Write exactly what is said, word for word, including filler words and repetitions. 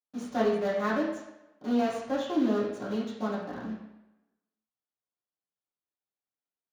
He studies their habits, and he has special notes on each one of them.